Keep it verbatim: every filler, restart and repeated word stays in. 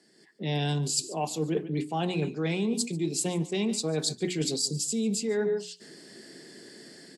And also re refining of grains can do the same thing. So I have some pictures of some seeds here.